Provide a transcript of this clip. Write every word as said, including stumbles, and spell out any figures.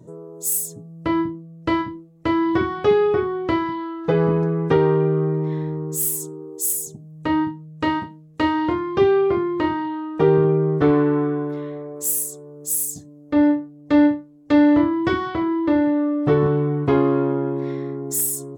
S. S, s. S, s. S.